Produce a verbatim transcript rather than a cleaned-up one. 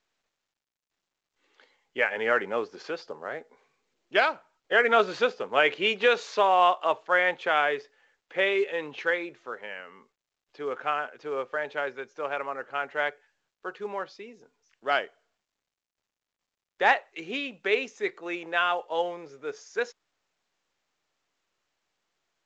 Yeah, and he already knows the system, right? Yeah, he already knows the system. Like, he just saw a franchise pay and trade for him to a con- to a franchise that still had him under contract for two more seasons. Right. That he basically now owns the system.